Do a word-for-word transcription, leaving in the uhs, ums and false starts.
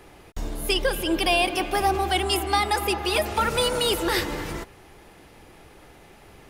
Sigo sin creer que pueda mover mis manos y pies por mí misma.